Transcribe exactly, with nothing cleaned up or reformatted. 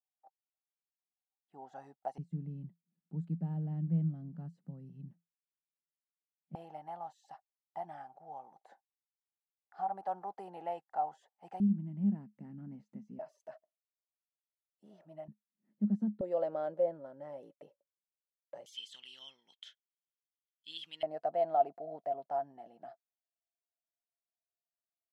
Juuso hyppäsi syliin, puski päällään Venlan kasvoihin. Eilen elossa, tänään kuollut. Harmiton rutiinileikkaus, eikä ihminen herääkään anestesiasta. Ihminen, joka sattui olemaan Venlan äiti. Tai siis oli ollut. Ihminen, jota Venla oli puhutellut Annelina.